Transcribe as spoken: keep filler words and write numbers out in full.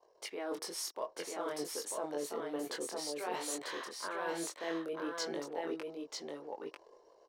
to be able to spot the signs that someone's in mental distress, and then we need to know what we need to know what we